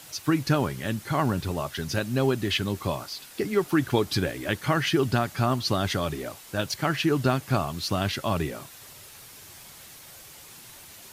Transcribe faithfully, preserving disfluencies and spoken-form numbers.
Free towing and car rental options at no additional cost. Get your free quote today at carshield.com slash audio. That's carshield.com slash audio.